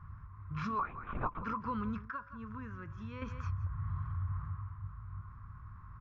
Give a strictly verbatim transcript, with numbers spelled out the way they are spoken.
Джой, тебя по-другому никак не вызвать, есть?